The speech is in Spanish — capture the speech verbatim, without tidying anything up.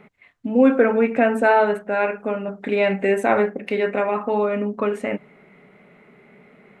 Muy, pero muy cansada de estar con los clientes, ¿sabes? Porque yo trabajo en un call center.